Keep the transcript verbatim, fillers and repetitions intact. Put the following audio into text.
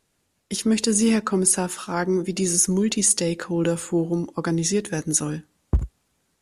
Ich möchte Sie, Herr Kommissar, fragen, wie dieses Multi-Stakeholder-Forum organisiert werden soll.